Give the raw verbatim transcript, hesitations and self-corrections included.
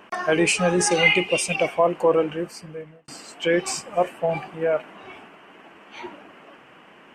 Additionally, seventy percent of all coral reefs in the United States are found here.